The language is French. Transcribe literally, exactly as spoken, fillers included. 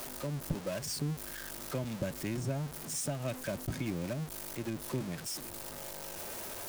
Campo Basso, Cambatesa, Sara Capriola et de commercer.